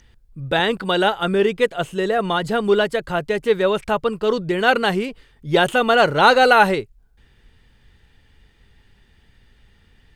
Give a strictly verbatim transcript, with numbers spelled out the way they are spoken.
Bank मला अमेरिकेत असलेल्या माझ्या मुलाच्या खात्याचे व्यवस्थापन करू देणार नाही याचा मला राग आला आहे.